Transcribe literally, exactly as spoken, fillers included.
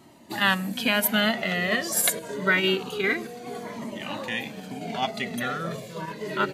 Um, chiasma is right here. Yeah, okay, cool. Optic nerve. Op